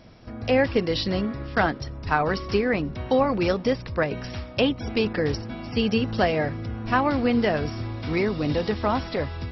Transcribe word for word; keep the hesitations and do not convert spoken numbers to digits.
Air conditioning, front, power steering, four-wheel disc brakes, eight speakers, C D player, power windows, rear window defroster,